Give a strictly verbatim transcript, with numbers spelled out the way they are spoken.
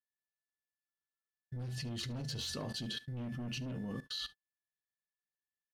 Matthews later started Newbridge Networks.